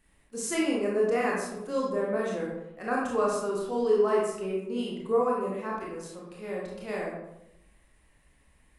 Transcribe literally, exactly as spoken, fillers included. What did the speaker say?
The singing and the dance fulfilled their measure, and unto us those holy lights gave need, growing in happiness from care to care.